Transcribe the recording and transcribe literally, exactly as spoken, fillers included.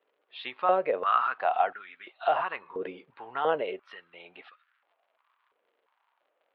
ޝިފާގެ ވާހަކަ އަޑުއިވި އަހަރެން ހުރީ ބުނާނެ އެއްޗެއް ނޭނގިފަ